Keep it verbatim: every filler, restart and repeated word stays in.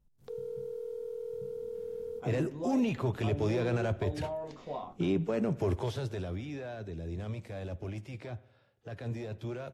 Era el único que le podía ganar a Petro. Y bueno, por cosas de la vida, de la dinámica de la política, la candidatura